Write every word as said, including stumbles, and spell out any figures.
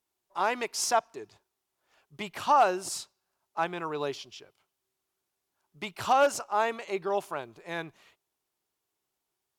I'm accepted because I'm in a relationship. Because I'm a girlfriend and